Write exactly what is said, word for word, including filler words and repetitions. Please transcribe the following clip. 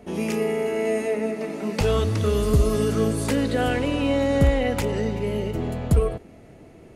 जो तू रुस जानिए